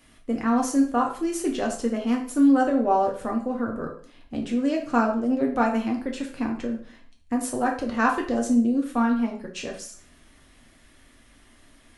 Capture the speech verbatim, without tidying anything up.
Then Allison thoughtfully suggested a handsome leather wallet for Uncle Herbert, and Julia Cloud lingered by the handkerchief counter and selected half a dozen new fine handkerchiefs.